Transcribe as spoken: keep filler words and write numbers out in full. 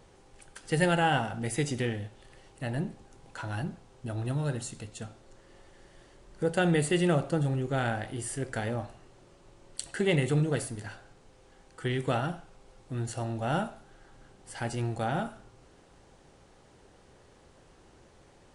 재생하라 메시지를 라는 강한 명령어가 될 수 있겠죠. 그렇다면 메시지는 어떤 종류가 있을까요? 크게 네 종류가 있습니다. 글과 음성과 사진과